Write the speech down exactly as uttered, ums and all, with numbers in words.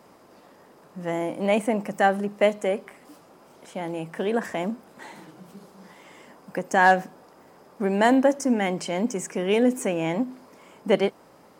ונייתן כתב לי פתק שאני אקריא לכם. הוא כתב, Remember to mention, תזכרי לציין, that it